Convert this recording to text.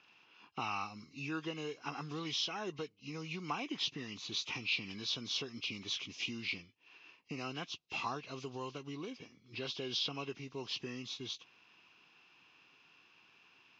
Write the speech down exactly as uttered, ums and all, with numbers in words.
Um, you're going to, I'm really sorry, but, you know, you might experience this tension and this uncertainty and this confusion, you know, and that's part of the world that we live in, just as some other people experience this